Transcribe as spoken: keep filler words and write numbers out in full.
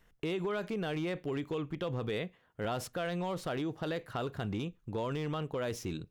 এইগৰাকী নাৰীয়ে পৰিকল্পিতভাৱে ৰাজকাৰেঙৰ চাৰিওফালে খাল খান্দি গড় নিৰ্মাণ কৰাইছিল।